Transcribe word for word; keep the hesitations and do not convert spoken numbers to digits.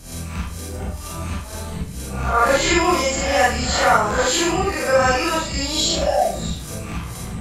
А почему я тебе отвечал? Почему ты говорила, что ты не считаешь?